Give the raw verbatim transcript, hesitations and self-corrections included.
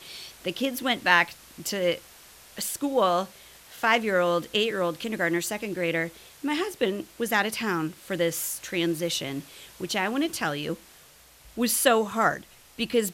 The kids went back to school, five-year-old, eight-year-old, kindergartner, second grader. My husband was out of town for this transition, which I want to tell you was so hard because